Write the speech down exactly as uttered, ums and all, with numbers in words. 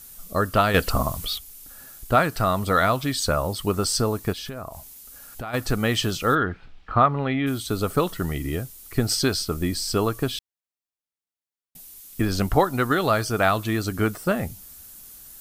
are diatoms. Diatoms are algae cells with a silica shell. Diatomaceous earth, commonly used as a filter media, consists of these silica shells. It is important to realize that algae is a good thing.